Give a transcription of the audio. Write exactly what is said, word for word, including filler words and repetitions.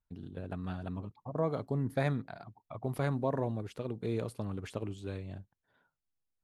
ال- لما لما بتخرج اكون فاهم، اكون فاهم بره هم بيشتغلوا بايه اصلا ولا بيشتغلوا ازاي يعني.